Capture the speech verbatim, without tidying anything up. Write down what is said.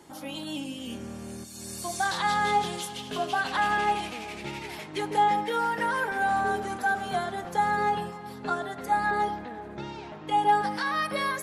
free. For my eyes, for my eyes, you can't do no wrong. You got me all the time, all the time. They don't understand.